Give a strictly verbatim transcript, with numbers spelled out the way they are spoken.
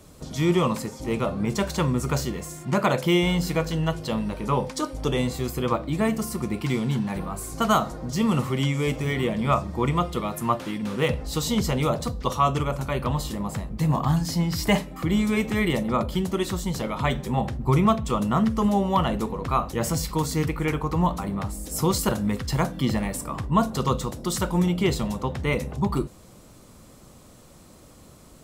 重量の設定がめちゃくちゃ難しいです。だから敬遠しがちになっちゃうんだけど、ちょっと練習すれば意外とすぐできるようになります。ただジムのフリーウェイトエリアにはゴリマッチョが集まっているので、初心者にはちょっとハードルが高いかもしれません。でも安心して、フリーウェイトエリアには筋トレ初心者が入ってもゴリマッチョは何とも思わないどころか、優しく教えてくれることもあります。そうしたらめっちゃラッキーじゃないですか。マッチョとちょっとしたコミュニケーションをとって、僕